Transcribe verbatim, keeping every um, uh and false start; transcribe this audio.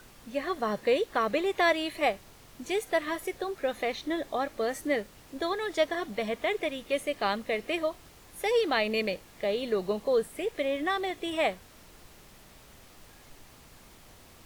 यह वाकई काबिल-ए-तारीफ है। जिस तरह से तुम प्रोफेशनल और पर्सनल दोनों जगह बेहतर तरीके से काम करते हो, सही मायने में कई लोगों को उससे प्रेरणा मिलती है।